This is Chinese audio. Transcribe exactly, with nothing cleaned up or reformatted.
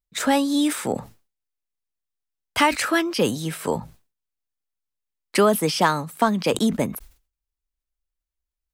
穿衣服。他穿着衣服。桌子上放着一本